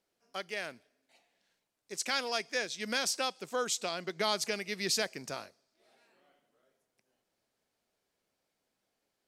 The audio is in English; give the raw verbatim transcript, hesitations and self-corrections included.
again. It's kind of like this. You messed up the first time, but God's going to give you a second time.